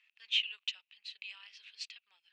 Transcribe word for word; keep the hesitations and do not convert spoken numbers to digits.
Then she looked up into the eyes of her stepmother.